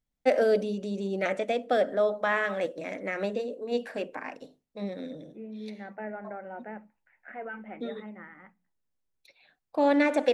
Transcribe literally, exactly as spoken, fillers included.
เออเออดีดีดีนะจะได้เปิดโลกบ้างอะไรเงี้ยนะไม่ได้ไม่เคยไปอืมดีนะไปลอนดอนแล้วแบบใครวางแผนอืมเที่ยวให้นะก็น่าจะเป็น